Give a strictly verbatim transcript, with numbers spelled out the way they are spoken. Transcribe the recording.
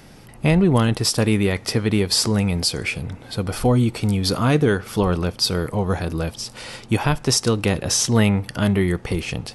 And we wanted to study the activity of sling insertion. So before you can use either floor lifts or overhead lifts, you have to still get a sling under your patient.